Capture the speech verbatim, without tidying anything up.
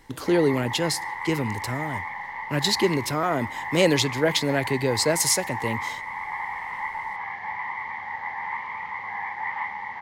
clearly when I just give him the time. When I just give him the time, man, there's a direction that I could go. So that's the second thing.